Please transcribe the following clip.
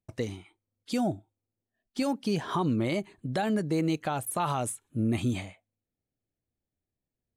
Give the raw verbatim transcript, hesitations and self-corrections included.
करते हैं। क्यों? क्योंकि हम में दंड देने का साहस नहीं है।